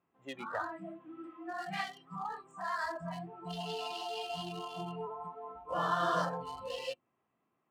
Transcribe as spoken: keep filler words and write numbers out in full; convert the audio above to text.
ജീവിക്കാം.